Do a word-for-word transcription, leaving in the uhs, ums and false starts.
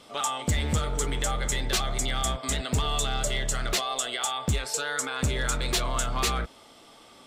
Um, can't fuck with me, dog, I've been dogging y'all. I'm in the mall out here trying to ball on y'all. Yes sir, I'm out here, I've been going hard.